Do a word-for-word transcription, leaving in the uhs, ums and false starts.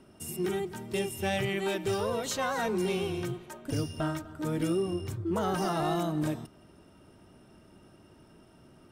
स्मृत्य सर्वदोषान् मे कृपा कुरु महामते।